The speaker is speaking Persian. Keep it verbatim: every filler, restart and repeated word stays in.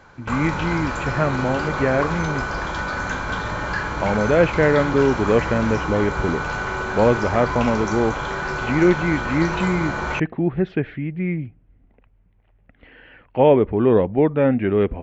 گیر گیر که حمام گرمی. آمادهش کردند و گذاشتندش لای پلو. باز به حرف آمد و گفت جیر و جیر جیر جیر چه کوه سفیدی. قاب پلو را بردند جلوی